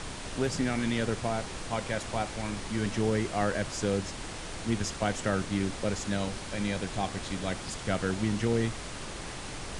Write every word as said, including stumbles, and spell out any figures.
listening on any other po- podcast platform, if you enjoy our episodes, leave us a five-star review. Let us know any other topics you'd like us to cover. We enjoy